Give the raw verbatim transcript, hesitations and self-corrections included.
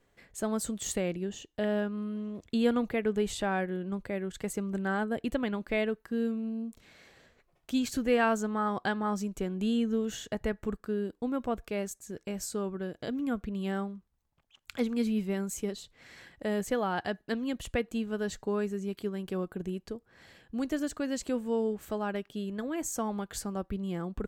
São assuntos sérios um, e eu não quero deixar, não quero esquecer-me de nada e também não quero que, que isto dê asa a, mal, a maus entendidos, até porque o meu podcast é sobre a minha opinião, as minhas vivências, uh, sei lá, a, a minha perspectiva das coisas e aquilo em que eu acredito. Muitas das coisas que eu vou falar aqui não é só uma questão de opinião, porque